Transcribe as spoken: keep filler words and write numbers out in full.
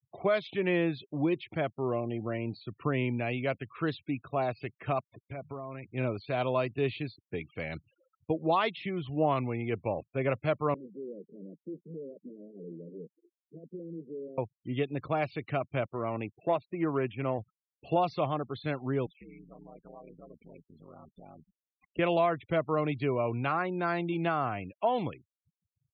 Question is, which pepperoni reigns supreme? Now, you got the crispy classic cupped pepperoni, you know, the satellite dishes. Big fan. But why choose one when you get both? They got a pepperoni zero. You're getting the classic cup pepperoni plus the original plus one hundred percent real cheese, unlike a lot of these other places around town. Get a large pepperoni duo, nine ninety-nine only